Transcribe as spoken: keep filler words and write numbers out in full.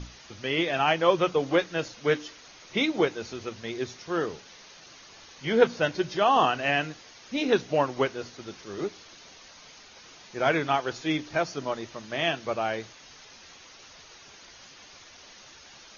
of me, and I know that the witness which he witnesses of me is true. You have sent to John, and he has borne witness to the truth. Yet I do not receive testimony from man, but I